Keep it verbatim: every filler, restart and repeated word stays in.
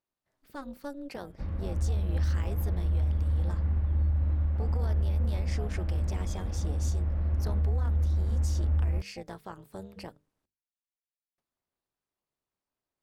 放风筝也渐与孩子们远离了。不过年年叔叔给家乡写信，总不忘提起儿时的放风筝。